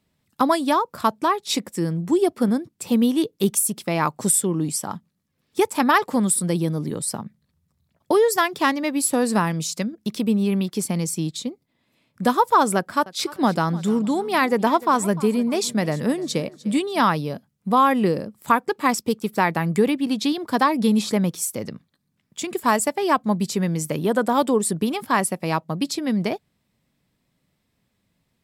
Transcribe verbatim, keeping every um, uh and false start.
Ama ya katlar çıktığın bu yapının temeli eksik veya kusurluysa? Ya temel konusunda yanılıyorsam? O yüzden kendime bir söz vermiştim iki bin yirmi iki senesi için. Daha fazla kat çıkmadan, durduğum yerde daha fazla derinleşmeden önce dünyayı, varlığı farklı perspektiflerden görebileceğim kadar genişlemek istedim. Çünkü felsefe yapma biçimimizde ya da daha doğrusu benim felsefe yapma biçimimde